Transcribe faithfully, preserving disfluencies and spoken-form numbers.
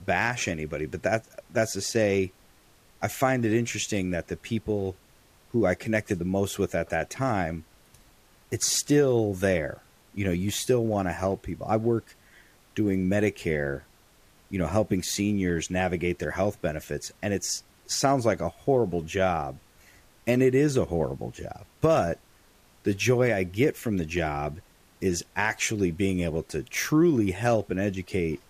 bash anybody, but that that's to say, I find it interesting that the people who I connected the most with at that time, it's still there. You know, you still want to help people. I work doing Medicare, you know, helping seniors navigate their health benefits, and it's sounds like a horrible job, and it is a horrible job. But the joy I get from the job is actually being able to truly help and educate